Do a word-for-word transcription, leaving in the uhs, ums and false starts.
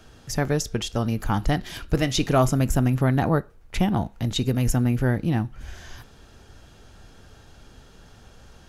service, which they'll need content. But then she could also make something for a network channel, and she could make something for, you know,